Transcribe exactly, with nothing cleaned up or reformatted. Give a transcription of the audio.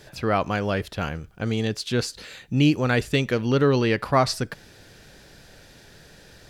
throughout my lifetime. I mean, it's just neat when I think of literally across the